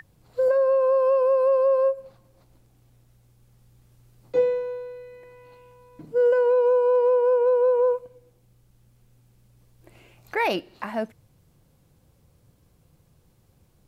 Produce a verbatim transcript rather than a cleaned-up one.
Great. I hope